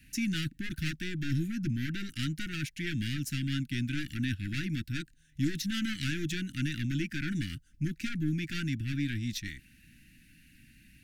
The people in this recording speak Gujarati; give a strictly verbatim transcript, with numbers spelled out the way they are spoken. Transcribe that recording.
નાગપુર ખાતે બહુવિધ મોડલ આંતરરાષ્ટ્રીય માલ સામાન કેન્દ્ર અને હવાઈ મથક યોજનાના આયોજન અને અમલીકરણમાં મુખ્ય ભૂમિકા નિભાવી રહી છે.